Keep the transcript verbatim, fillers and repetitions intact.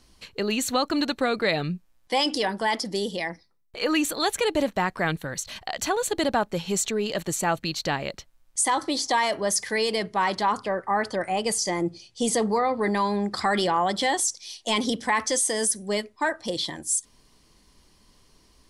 Elise, welcome to the program. Thank you. I'm glad to be here. Elise, let's get a bit of background first. Uh, tell us a bit about the history of the South Beach Diet. South Beach Diet was created by Doctor Arthur Eggison. He's a world-renowned cardiologist, and he practices with heart patients.